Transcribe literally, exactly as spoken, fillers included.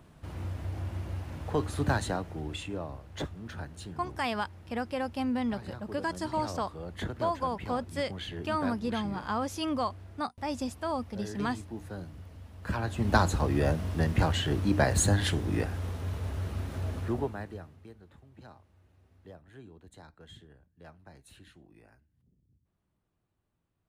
今回はケロケロ見聞録ろくがつ放送午後交通今日の議論は青信号のダイジェストをお送りします。喀拉峻大草原门票是一百三十五元。如果买两边的通票，两日游的价格是两百七十五元。